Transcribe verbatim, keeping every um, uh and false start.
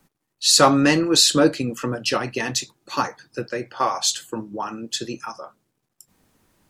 Some men were smoking from a gigantic pipe that they passed from one to the other.